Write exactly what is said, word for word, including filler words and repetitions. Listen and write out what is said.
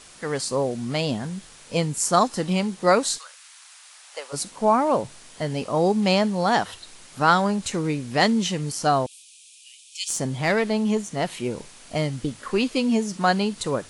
cantankerous old man insulted him grossly. There was a quarrel, and the old man left, vowing to revenge himself by disinheriting his nephew and bequeathing his money to a